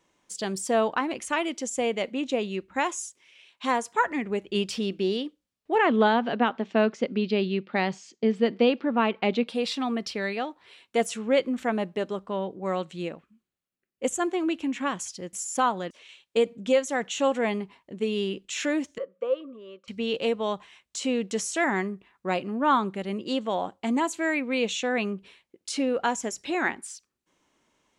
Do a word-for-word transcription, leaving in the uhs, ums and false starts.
system. So I'm excited to say that B J U Press has partnered with E T B. What I love about the folks at B J U Press is that they provide educational material that's written from a biblical worldview. It's something we can trust. It's solid. It gives our children the truth that they need to be able to discern right and wrong, good and evil. And that's very reassuring to us as parents.